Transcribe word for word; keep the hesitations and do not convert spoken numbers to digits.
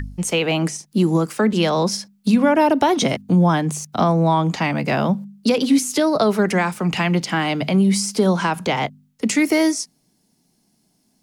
savings. You look for deals. You wrote out a budget once a long time ago, yet you still overdraft from time to time and you still have debt. The truth is,